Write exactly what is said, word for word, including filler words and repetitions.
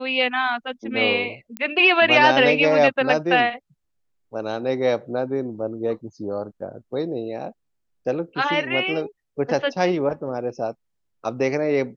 हुई है ना, सच लो, में जिंदगी भर याद बनाने रहेगी, गए मुझे तो अपना लगता दिन, है। बनाने गए अपना दिन, बन गया किसी और का। कोई नहीं यार, चलो किसी अरे मतलब कुछ अच्छा सच। ही हुआ तुम्हारे साथ। अब देख रहे हैं ये